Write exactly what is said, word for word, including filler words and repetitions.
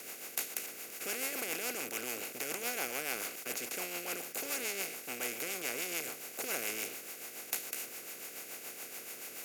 Fure mai launin bulu da ruwan rawaya a jikin wani kore mai ganyaye koraye.